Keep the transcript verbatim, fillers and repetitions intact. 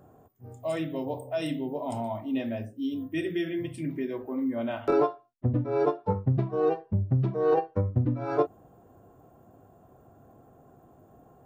ای بابا ای بابا آها اینم از این. بریم ببینیم میتونیم پیدا کنیم یا نه.